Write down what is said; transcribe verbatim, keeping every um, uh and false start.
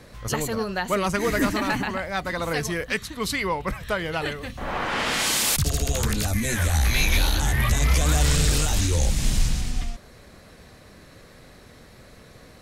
La segunda. La segunda bueno, sí. la segunda que va a sonar Gata que la recibe. Exclusivo, pero está bien, dale. Por la Mega. Mega. Ataca la radio.